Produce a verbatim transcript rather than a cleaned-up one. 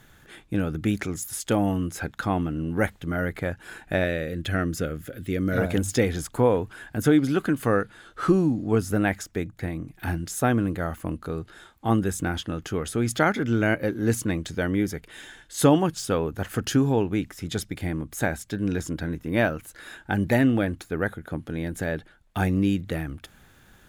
You know, the Beatles, the Stones had come and wrecked America uh, in terms of the American yeah. status quo. And so he was looking for who was the next big thing. And Simon and Garfunkel on this national tour. So he started le- listening to their music, so much so that for two whole weeks he just became obsessed, didn't listen to anything else, and then went to the record company and said, I need them to